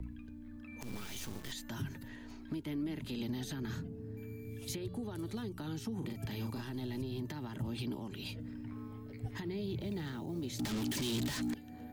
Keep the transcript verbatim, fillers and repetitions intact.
Omaisuudestaan. Miten merkillinen sana. Se ei kuvannut lainkaan suhdetta, joka hänellä niihin tavaroihin oli. Hän ei enää omistanut niitä.